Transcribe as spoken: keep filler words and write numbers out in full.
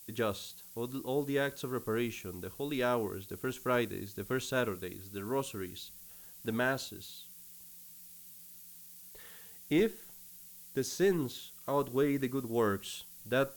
just all the, all the acts of reparation, the holy hours, the first Fridays, the first Saturdays, the rosaries, the masses. If the sins outweigh the good works, that